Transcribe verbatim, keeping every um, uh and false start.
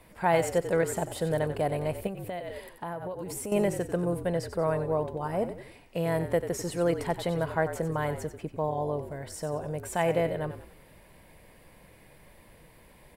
surprised at the reception that I'm getting. I think that uh, what we've seen is that the movement is growing worldwide, and that this is really touching the hearts and minds of people all over. So I'm excited, and I'm